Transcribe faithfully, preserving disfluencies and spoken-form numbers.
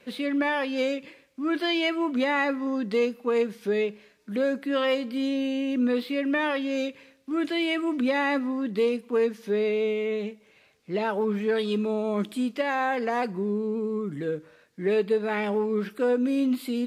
Monsieur le marié, voudriez-vous bien vous décoiffer? Le curé dit, monsieur le marié, voudriez-vous bien vous décoiffer? La rougerie montit à la goule, le devint rouge comme une citrouille.